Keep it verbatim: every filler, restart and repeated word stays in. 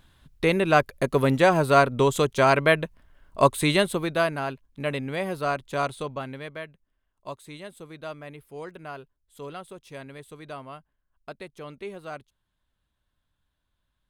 ਤਿੰਨ ਲੱਖ ਇਕਵੰਜਾ ਹਜ਼ਾਰ ਦੋ ਸੌ ਚਾਰ ਬੈੱਡ, ਆਕਸੀਜਨ ਸੁਵਿਧਾ ਨਾਲ ਨੜਿੱਨਵੇਂ ਹਜ਼ਾਰ ਚਾਰ ਸੌ ਬੱਨਵੇਂ ਬੈੱਡ, ਆਕਸੀਜਨ ਸੁਵਿਧਾ ਮੈਨੀਫੋਲਡ ਨਾਲ ਸੋਲਾਂ ਸੌ ਛਿਆਨਵੇਂ ਸੁਵਿਧਾਵਾਂ ਅਤੇ ਚੌਂਤੀ ਹਜ਼ਾਰ